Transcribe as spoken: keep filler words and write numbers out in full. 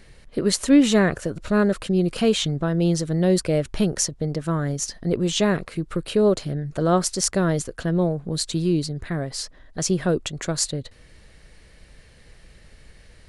It was through Jacques that the plan of communication by means of a nosegay of pinks had been devised, and it was Jacques who procured him the last disguise that Clement was to use in Paris, as he hoped and trusted.